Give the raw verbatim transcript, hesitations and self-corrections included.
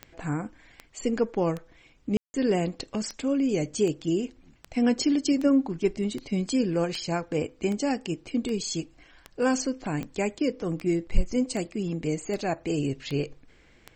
Tha, Singapore, New Zealand, Australia, Jeki, Tanga Chilchidong Gugetunji Tunji Lord Sharpe, Denjaki Tundushik, Lasutan, Yaki Dongu, Peasant Chaku in Besera Bay.